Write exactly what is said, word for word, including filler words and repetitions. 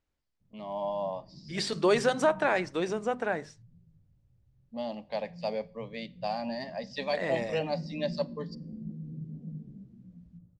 Nossa. Isso dois anos atrás, dois anos atrás. Mano, o cara que sabe aproveitar, né? Aí você vai comprando É, assim nessa porção.